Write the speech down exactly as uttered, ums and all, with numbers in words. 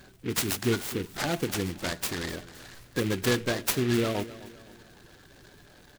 which is good for pathogenic bacteria, then the good bacterial